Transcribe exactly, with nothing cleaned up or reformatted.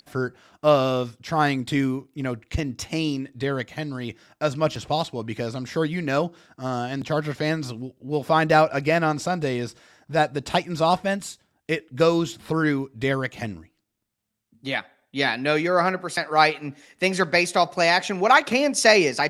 effort of trying to, you know, contain Derrick Henry as much as possible, because I'm sure you know, uh, and the Charger fans w- will find out again on Sunday, is that the Titans offense, it goes through Derrick Henry. Yeah. Yeah, no, you're one hundred percent right, and things are based off play action. What I can say is I